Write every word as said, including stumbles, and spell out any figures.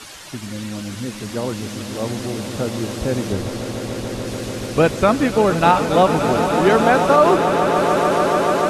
Speaking to anyone in here, because y'all are just as lovable as Tubby and Teddy Bear. But some people are not lovable. You ever met those?